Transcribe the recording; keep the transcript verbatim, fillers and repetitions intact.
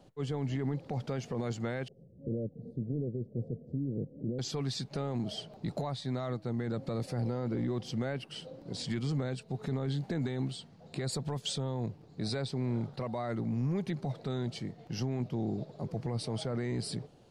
Hoje é um dia muito importante para nós médicos. Pela segunda vez consecutiva, nós solicitamos e coassinaram também a deputada Fernanda e outros médicos, esse dia dos médicos, porque nós entendemos que essa profissão exerce um trabalho muito importante junto à população cearense.